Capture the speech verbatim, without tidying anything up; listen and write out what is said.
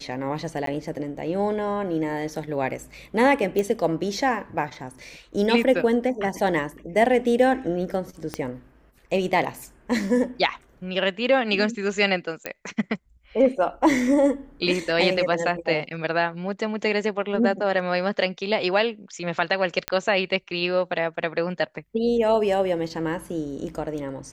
No vayas a la Villa treinta y uno ni nada de esos lugares. Nada que empiece con Villa, vayas. Y no Listo. frecuentes las zonas de Retiro ni Constitución. Evítalas. Ya, ni Retiro ni Constitución entonces. Eso. Listo, oye, Hay te que tener pasaste, cuidado. en verdad. Muchas, muchas gracias por los datos. Ahora me voy más tranquila. Igual, si me falta cualquier cosa, ahí te escribo para, para preguntarte. Sí, obvio, obvio, me llamás y, y coordinamos.